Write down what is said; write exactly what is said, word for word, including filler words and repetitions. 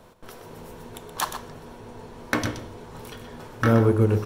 Now we're going to